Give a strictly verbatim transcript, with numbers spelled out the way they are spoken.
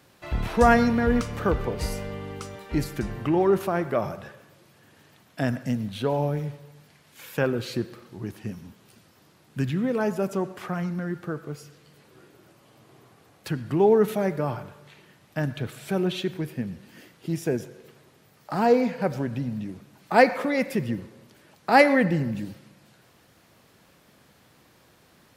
primary purpose is to glorify God and enjoy fellowship with Him. Did you realize that's our primary purpose? To glorify God and to fellowship with Him. He says, I have redeemed you. I created you. I redeemed you.